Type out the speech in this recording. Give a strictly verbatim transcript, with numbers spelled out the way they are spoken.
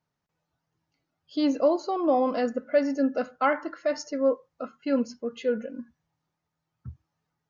He is also known as the president of Artek Festival of Films for Children.